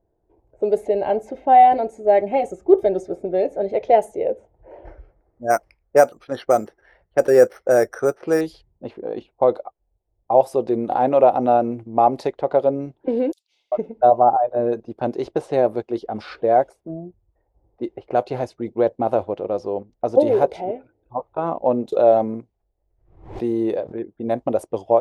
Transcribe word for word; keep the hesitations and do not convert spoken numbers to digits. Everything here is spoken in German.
so ein bisschen anzufeuern und zu sagen, hey, es ist gut, wenn du es wissen willst und ich erkläre es dir jetzt. Ja, ja, das finde ich spannend. Ich hatte jetzt äh, kürzlich, ich, ich folge auch so den ein oder anderen Mom-TikTokerinnen. Mhm. Und da war eine, die fand ich bisher wirklich am stärksten. Die, ich glaube, die heißt Regret Motherhood oder so. Also die oh, hat okay. eine Tochter und ähm, die, wie, wie nennt man das, bereut,